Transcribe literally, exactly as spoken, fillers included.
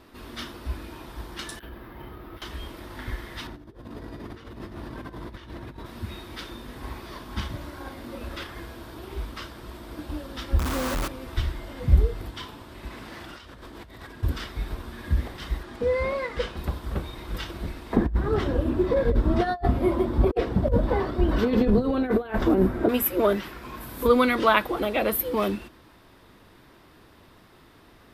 You do blue one or black one? Let me see one. Blue one or black one? I gotta see one.